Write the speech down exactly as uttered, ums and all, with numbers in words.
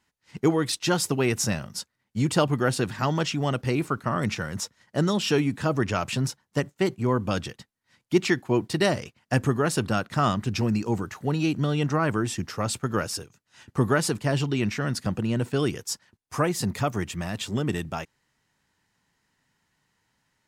It works just the way it sounds. You tell Progressive how much you want to pay for car insurance, and they'll show you coverage options that fit your budget. Get your quote today at Progressive dot com to join the over twenty-eight million drivers who trust Progressive. Progressive Casualty Insurance Company and Affiliates. Price and coverage match limited by...